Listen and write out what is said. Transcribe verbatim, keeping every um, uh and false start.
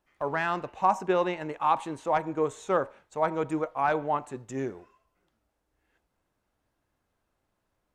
around the possibility and the options so I can go surf, so I can go do what I want to do.